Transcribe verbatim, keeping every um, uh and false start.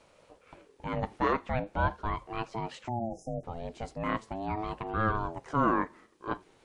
And the factory booklet makes it extremely simple. You just match the year, make, and model of the car.